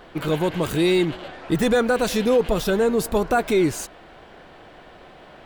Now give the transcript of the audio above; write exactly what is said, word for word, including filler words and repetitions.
קרבות מכריעים. איתי בעמדת השידור פרשננו ספורטקיס.